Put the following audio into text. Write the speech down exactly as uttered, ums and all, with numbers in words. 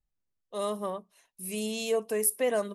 Aham. Vi, eu tô esperando